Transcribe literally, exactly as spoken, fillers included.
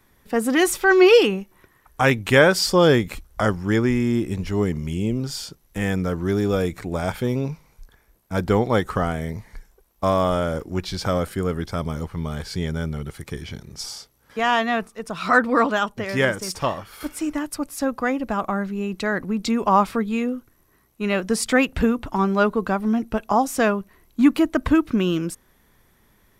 as it is for me. I guess, like, I really enjoy memes, and I really like laughing. I don't like crying, uh, which is how I feel every time I open my C N N notifications. Yeah, I know. It's it's a hard world out there. Yeah, it's tough. But see, that's what's so great about R V A Dirt. We do offer you, you know, the straight poop on local government, but also you get the poop memes.